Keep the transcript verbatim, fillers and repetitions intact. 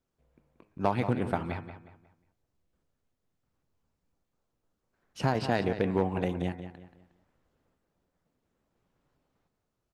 ร้องให้คนอื่นฟังไหมครับใช่ใช่หรือเป็นวงอะไรเงี้ย